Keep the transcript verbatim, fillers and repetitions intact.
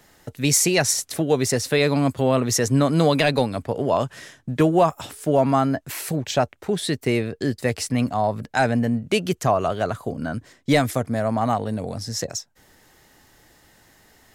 att vi ses två, vi ses fyra gånger på år, eller vi ses no- några gånger på år, då får man fortsatt positiv utväxling av även den digitala relationen jämfört med om man aldrig någonsin ses.